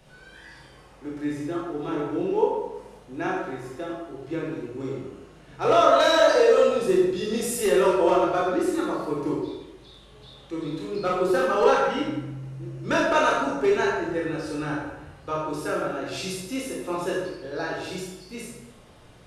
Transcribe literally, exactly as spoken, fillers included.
Le président Omar Bongo, le président Obiang Nguyen. Alors là, on nous est bimisi, alors on n'a pas bimisi dans ma photo. Même pas la Cour pénale internationale, la justice française, la justice